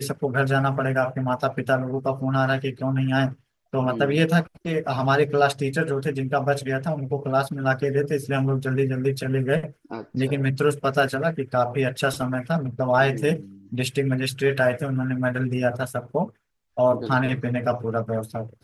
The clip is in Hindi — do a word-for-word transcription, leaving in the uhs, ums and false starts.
सबको घर जाना पड़ेगा, आपके माता पिता लोगों का फोन आ रहा है कि क्यों नहीं आए। तो मतलब ये था कि हमारे क्लास टीचर जो थे जिनका बच गया था उनको क्लास में ला के देते, इसलिए हम लोग जल्दी जल्दी चले गए। अच्छा। लेकिन मित्रों से पता चला कि काफी अच्छा समय था, मतलब आए थे हम्म, डिस्ट्रिक्ट मजिस्ट्रेट आए थे, उन्होंने मेडल दिया था सबको और खाने बिल्कुल। पीने का पूरा व्यवस्था